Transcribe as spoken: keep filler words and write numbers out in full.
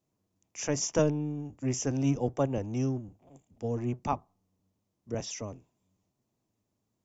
Triston recently opened a new Boribap restaurant